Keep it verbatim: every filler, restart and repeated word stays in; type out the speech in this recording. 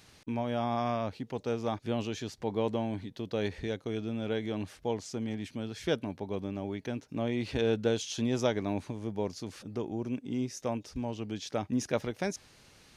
Moja hipoteza wiąże się z pogodą i tutaj jako jedyny region w Polsce mieliśmy świetną pogodę na weekend. No i deszcz nie zagnał wyborców do urn i stąd może być ta niska frekwencja.